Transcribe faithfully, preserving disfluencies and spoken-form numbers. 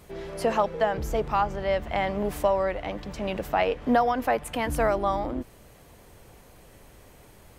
to help them stay positive and move forward and continue to fight. No one fights cancer alone.